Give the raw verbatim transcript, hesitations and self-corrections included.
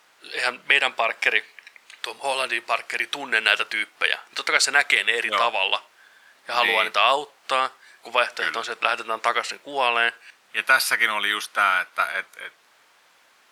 eihän meidän parkkeri, Tom Hollandin parkkeri tunne näitä tyyppejä. Totta kai se näkee ne eri Joo. tavalla ja haluaa niin. niitä auttaa, kun vaihtoehto on se, että lähetetään takaisin kuoleen. Ja tässäkin oli just tää, että et, et,